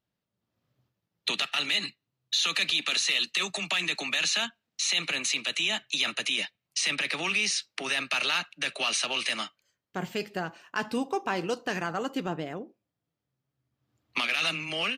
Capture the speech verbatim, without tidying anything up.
Totalment. Sóc aquí per ser el teu company de conversa, sempre en simpatia i empatia. Sempre que vulguis, podem parlar de qualsevol tema. Perfecte. A tu, Copilot, t'agrada la teva veu? M'agrada molt